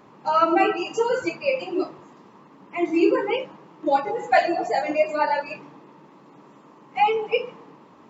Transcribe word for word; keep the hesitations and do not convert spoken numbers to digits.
uh, my teacher was dictating notes, and we were like, what is the spelling of seven days wala week? And it